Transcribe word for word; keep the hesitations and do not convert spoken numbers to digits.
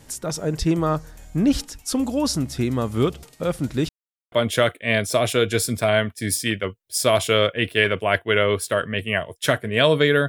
dass ein Thema nicht zum großen Thema wird, öffentlich. On Chuck and Sasha just in time to see the Sasha, aka the Black Widow, start making out with Chuck in the elevator.